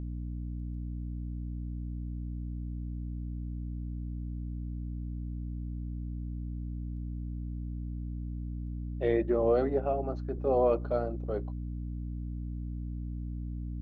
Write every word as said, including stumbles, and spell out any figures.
Eh, yo he viajado más que todo acá dentro de